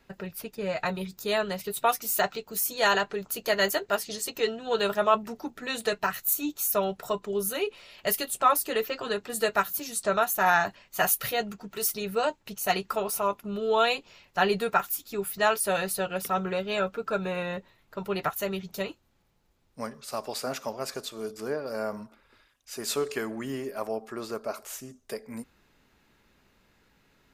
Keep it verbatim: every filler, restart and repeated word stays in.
la politique américaine. Est-ce que tu penses que ça s'applique aussi à la politique canadienne? Parce que je sais que nous, on a vraiment beaucoup plus de partis qui sont proposés. Est-ce que tu penses que le fait qu'on a plus de partis, justement, ça, ça spread beaucoup plus les votes, puis que ça les concentre moins dans les deux partis qui, au final, se, se ressembleraient un peu comme, euh, comme pour les partis américains? Oui, cent pour cent, je comprends ce que tu veux dire. Euh, c'est sûr que oui, avoir plus de partis techniques,